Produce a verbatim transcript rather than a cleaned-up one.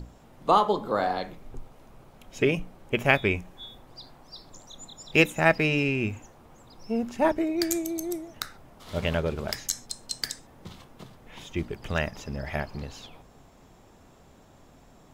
Bobblegrag. See? It's happy. It's happy. It's happy. Okay, now go to class. Stupid plants and their happiness.